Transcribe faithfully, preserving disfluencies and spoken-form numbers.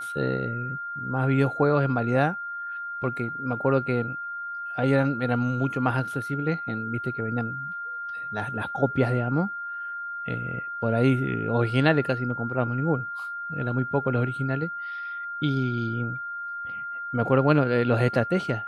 eh, más videojuegos en variedad, porque me acuerdo que ahí eran, eran mucho más accesibles, en, viste que venían las, las copias, digamos. Eh, por ahí eh, originales casi no comprábamos ninguno, eran muy pocos los originales. Y me acuerdo, bueno, de los de estrategias.